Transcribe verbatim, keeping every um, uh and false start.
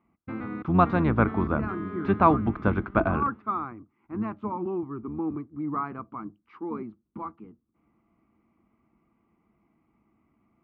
Tłumaczenie Werkuzen. Czytał bukcerzyk kropka p l.